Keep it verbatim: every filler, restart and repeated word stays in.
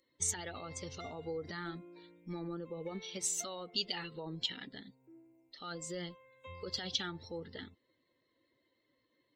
سر عاطفه آوردم، مامان و بابام حسابی دعوام کردن. تازه کتکم خوردم.